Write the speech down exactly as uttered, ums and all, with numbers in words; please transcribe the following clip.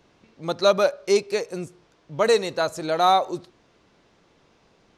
मतलब एक बड़े नेता से लड़ा, उस